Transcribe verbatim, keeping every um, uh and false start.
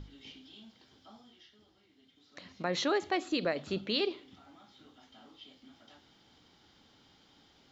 большое спасибо теперь